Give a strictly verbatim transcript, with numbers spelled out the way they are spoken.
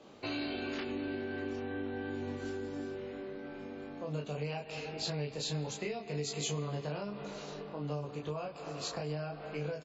Ondotorriak izan gaitezen guztiok, elizkizun honetara, ondo okituak, Bizkaia irrati.